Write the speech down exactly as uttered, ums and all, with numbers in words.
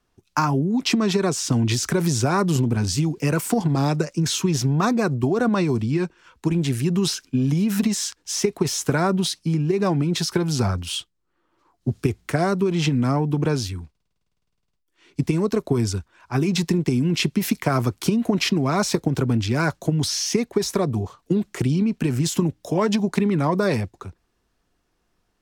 A última geração de escravizados no Brasil era formada, em sua esmagadora maioria, por indivíduos livres, sequestrados e ilegalmente escravizados. O pecado original do Brasil. E tem outra coisa, a Lei de trinta e um tipificava quem continuasse a contrabandear como sequestrador, um crime previsto no Código Criminal da época.